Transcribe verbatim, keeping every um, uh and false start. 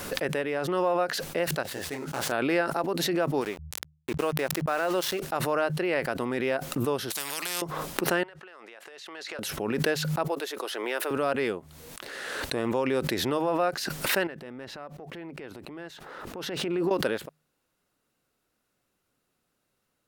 εταιρείας Novavax έφτασε στην Αυστραλία από τη Σιγκαπούρη. Η πρώτη αυτή παράδοση αφορά τρία εκατομμύρια δόσεις του εμβολίου που θα είναι πλέον διαθέσιμες για τους πολίτες από τις είκοσι μία Φεβρουαρίου. Το εμβόλιο της Novavax φαίνεται μέσα από κλινικές δοκιμές πως έχει λιγότερες